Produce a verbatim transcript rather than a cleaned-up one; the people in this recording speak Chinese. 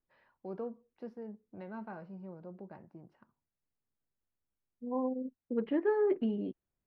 我都就是没办法有信心，我都不敢进场。哦，我觉得以